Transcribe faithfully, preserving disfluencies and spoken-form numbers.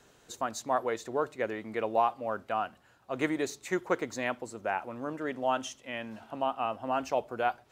find smart ways to work together, you can get a lot more done. I'll give you just two quick examples of that. When Room to Read launched in Hima, uh, Himanshal